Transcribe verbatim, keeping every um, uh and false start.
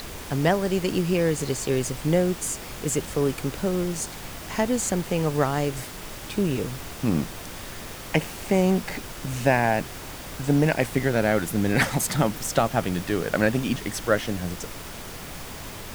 a melody that you hear? Is it a series of notes? Is it fully composed? How does something arrive to you? Hmm. I think that the minute I figure that out is the minute I'll stop stop having to do it. I mean, I think each expression has its